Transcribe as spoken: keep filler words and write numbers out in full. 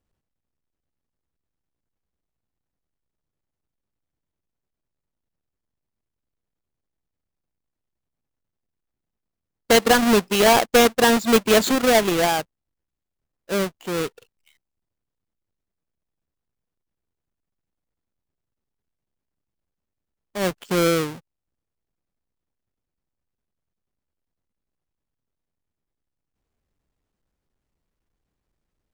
Te transmitía, te transmitía su realidad. Ok. Ok.